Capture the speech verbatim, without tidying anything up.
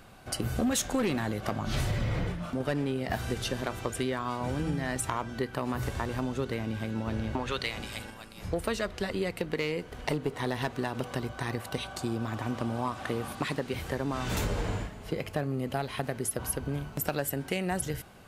ومشكورين عليه طبعا. مغنية أخذت شهرة فظيعة والناس عبدتها وماتت عليها. موجودة يعني هاي المغنية موجودة يعني هاي المغنية وفجأة بتلاقيها كبرت، قلبت على هبلة، بطلت تعرف تحكي، ما عاد عندها مواقف، ما حدا بيحترمها. في أكتر من نضال حدا بيسبسبني. صار لها سنتين نازلة